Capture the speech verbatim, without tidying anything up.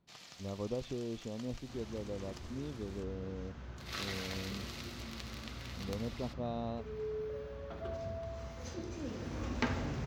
והעבודה ש, שאני עשיתי את זה לעצמי, ובאמת ככה